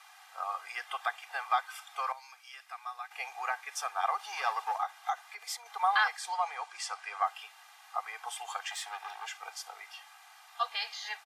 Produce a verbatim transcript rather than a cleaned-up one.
Je to taký ten vak, v ktorom je tá malá kengúra, keď sa narodí? Alebo ak, ak, keby si mi to mala nejak slovami opísať tie vaky, aby je posluchači si vedeli už predstaviť. OK, čiže